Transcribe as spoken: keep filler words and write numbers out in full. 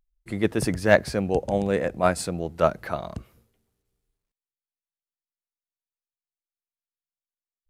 You can get this exact symbol only at my symbol dot com.